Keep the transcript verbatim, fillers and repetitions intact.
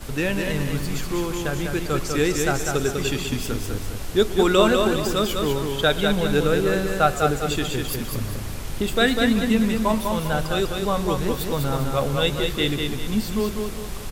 مدرن امروزیش رو شبیه به تاکسی‌های صد سال پیشش می‌سازه. یه کلاه پلیساش رو شبیه مدل‌های صد سال پیشش می‌کنه. کشوری که میگه میخوام سنت‌های خوبم رو حفظ کنم و اونایی که خیلی خوب نیست رو